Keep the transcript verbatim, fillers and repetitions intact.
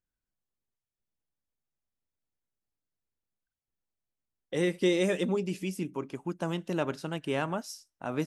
Es que es, es muy difícil porque justamente la persona que amas a veces